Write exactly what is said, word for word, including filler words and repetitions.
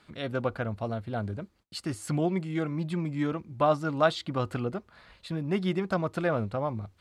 Evde bakarım falan filan dedim. İşte small mu giyiyorum, medium mu giyiyorum? Bazıları large gibi hatırladım. Şimdi ne giydiğimi tam hatırlayamadım, tamam mı?